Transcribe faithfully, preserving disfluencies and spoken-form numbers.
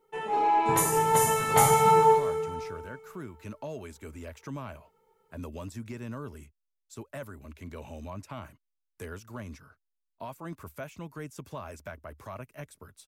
Work hard to ensure their crew can always go the extra mile, and the ones who get in early so everyone can go home on time. There's Grainger, offering professional-grade supplies backed by product experts